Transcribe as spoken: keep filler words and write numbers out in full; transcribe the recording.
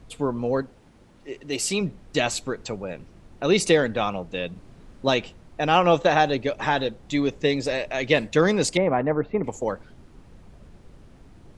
were more, they seemed desperate to win. At least Aaron Donald did. Like, and I don't know if that had to go, had to do with things. Again, during this game, I'd never seen it before.